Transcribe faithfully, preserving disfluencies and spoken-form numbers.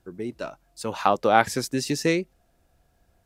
for beta. So how to access this, you say?